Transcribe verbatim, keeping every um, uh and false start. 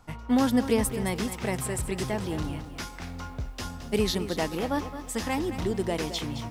Можно приостановить процесс приготовления. Режим подогрева сохранит блюда горячими.